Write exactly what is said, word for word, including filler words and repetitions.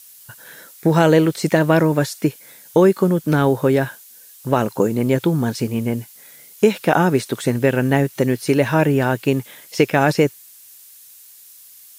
puhallellut sitä varovasti, oikonut nauhoja, valkoinen ja tummansininen, ehkä aavistuksen verran näyttänyt sille harjaakin sekä aset